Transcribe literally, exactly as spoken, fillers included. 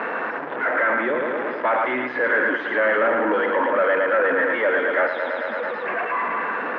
A cambio, fácil se reducirá el ángulo de compraventa de energía del caso.